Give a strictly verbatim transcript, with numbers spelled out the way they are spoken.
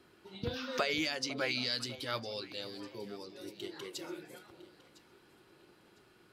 भैया जी भैया जी क्या बोलते हैं उनको, बोलते हैं के के जान।